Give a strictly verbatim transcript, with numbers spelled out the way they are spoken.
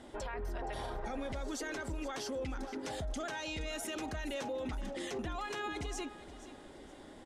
pamwe pakushanda pfungwa shoma torai vese mukande boma ndaona vachisi